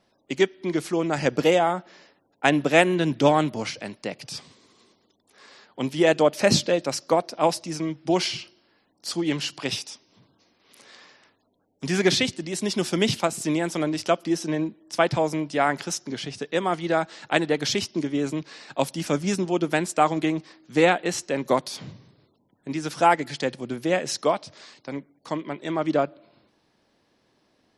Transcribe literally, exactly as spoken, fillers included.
Ägypten geflohener Hebräer einen brennenden Dornbusch entdeckt. Und wie er dort feststellt, dass Gott aus diesem Busch zu ihm spricht. Und diese Geschichte, die ist nicht nur für mich faszinierend, sondern ich glaube, die ist in den zweitausend Jahren Christengeschichte immer wieder eine der Geschichten gewesen, auf die verwiesen wurde, wenn es darum ging, wer ist denn Gott? Wenn diese Frage gestellt wurde, wer ist Gott, dann kommt man immer wieder